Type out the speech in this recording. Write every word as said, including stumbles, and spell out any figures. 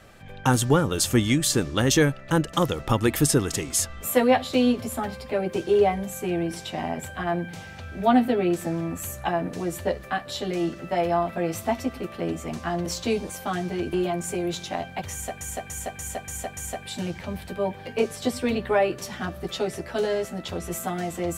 as well as for use in leisure and other public facilities. So we actually decided to go with the E N series chairs. Um, one of the reasons um, was that actually they are very aesthetically pleasing, and the students find the E N series chair ex ex ex ex ex exceptionally comfortable. It's just really great to have the choice of colours and the choice of sizes.